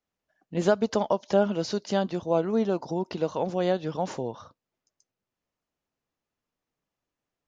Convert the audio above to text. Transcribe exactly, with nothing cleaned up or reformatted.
Les habitants obtinrent le soutien du roi Louis le Gros qui leur envoya du renfort.